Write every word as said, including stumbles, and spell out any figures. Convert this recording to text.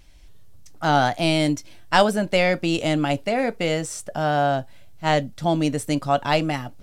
Uh, and I was in therapy, and my therapist uh, had told me this thing called I MAP.